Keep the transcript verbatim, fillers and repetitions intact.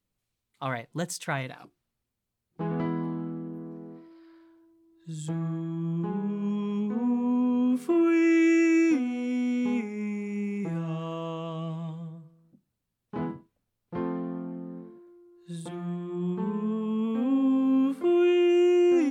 All right, let's try it out. So fui so fui